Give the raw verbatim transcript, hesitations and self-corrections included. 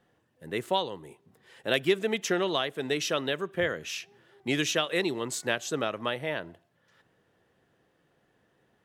and they follow me. And I give them eternal life, and they shall never perish, neither shall anyone snatch them out of my hand.